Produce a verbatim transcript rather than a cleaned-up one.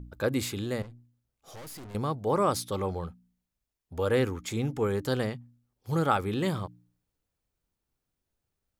म्हाका दिशिल्लें हो सिनेमा बरो आसतलो म्हूण. बरे रुचीन पळयतलें म्हूण राविल्लें हांव.